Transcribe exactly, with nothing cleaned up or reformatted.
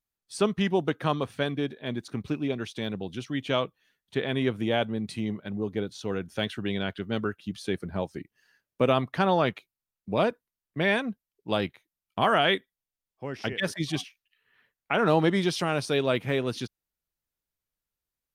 some people become offended, and it's completely understandable. Just reach out to any of the admin team, and we'll get it sorted. Thanks for being an active member. Keep safe and healthy. But I'm kind of like, what, man? Like, all right. Horseshit. I guess he's just, I don't know. Maybe he's just trying to say like, hey, let's just